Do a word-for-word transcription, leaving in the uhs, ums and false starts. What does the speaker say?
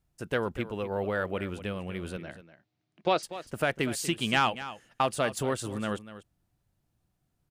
that there were people that were aware of what he was doing when he was in there. Plus, the fact that he was seeking out outside sources when there was